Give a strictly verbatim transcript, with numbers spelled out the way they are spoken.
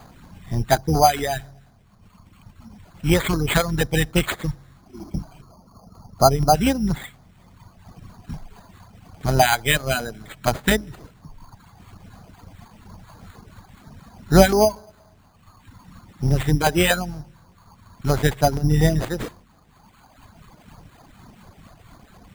en Tacubaya, y eso lo usaron de pretexto para invadirnos con la guerra de los pasteles. Luego nos invadieron los estadounidenses